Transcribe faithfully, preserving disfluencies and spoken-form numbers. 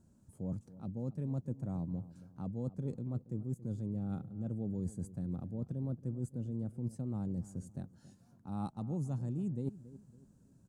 форт, або отримати травму, або отримати виснаження нервової системи, або отримати виснаження функціональних систем, або взагалі деякі